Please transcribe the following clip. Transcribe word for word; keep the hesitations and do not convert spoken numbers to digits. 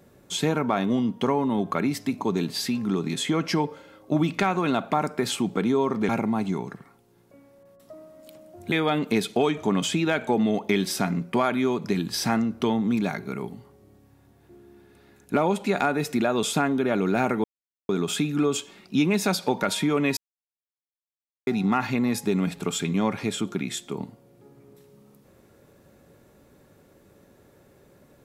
Observa en un trono eucarístico del siglo dieciocho, ubicado en la parte superior del altar mayor. Esteban es hoy conocida como el Santuario del Santo Milagro. La hostia ha destilado sangre a lo largo de los siglos y en esas ocasiones imágenes de nuestro Señor Jesucristo.